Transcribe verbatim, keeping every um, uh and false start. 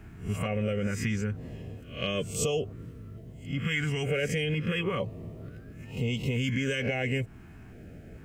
He was five and eleven that season. Uh, so he played his role for that team and he played well. Can he, can he be that guy again?